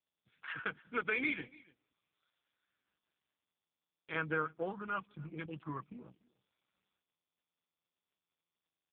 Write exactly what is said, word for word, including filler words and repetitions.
that they needed. And they're old enough to be able to appeal.